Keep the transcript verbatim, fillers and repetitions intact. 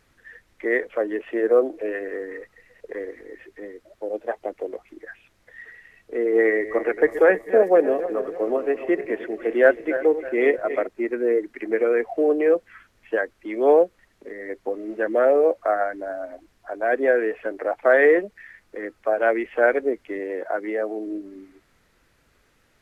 que fallecieron eh, eh, eh, por otras patologías. Eh, con respecto a esto, bueno, lo que podemos decir que es un geriátrico que a partir del primero de junio se activó eh, por un llamado a la, al área de San Rafael eh, para avisar de que había un,